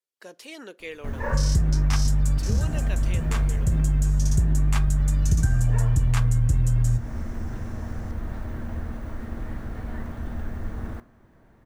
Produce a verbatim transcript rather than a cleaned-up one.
ಕಥೆಯನ್ನು ಕೇಳೋಣ. ಧ್ರುವನ ಕಥೆಯನ್ನು ಕೇಳೋಣ.